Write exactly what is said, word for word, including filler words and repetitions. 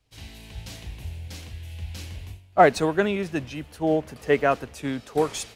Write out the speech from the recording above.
All right, so we're going to use the Jeep tool to take out the two Torx